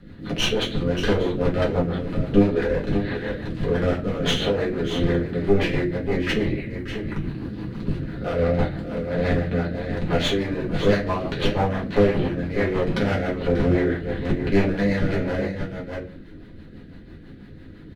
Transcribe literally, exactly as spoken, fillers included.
Just to make sure we're not going to do that. We're not going to say that we're negotiating a new treaty. Uh, and uh, I see that Fremont this morning played in the New York Times that we're giving in to that.